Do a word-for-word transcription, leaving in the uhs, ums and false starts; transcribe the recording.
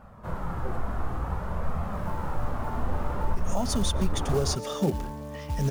It also speaks to us of hope and